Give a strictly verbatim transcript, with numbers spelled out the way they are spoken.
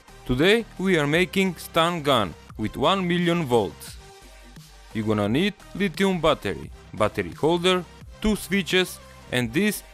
Today we are making stun gun with one million volts. You're gonna need lithium battery, battery holder, two switches and this